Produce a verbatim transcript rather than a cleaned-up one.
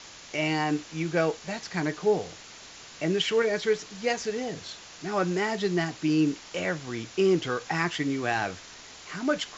And you go, that's kind of cool. And the short answer is, yes, it is. Now imagine that being every interaction you have. How much